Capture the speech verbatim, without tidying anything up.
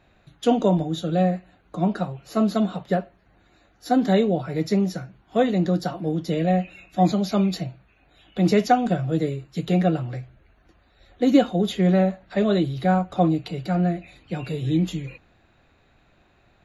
中國武術咧講求心心合一，身體和諧嘅精神可以令到習武者咧放鬆心情，並且增強佢哋逆境嘅能力。呢啲好處咧喺我哋而家抗疫期間咧尤其顯著。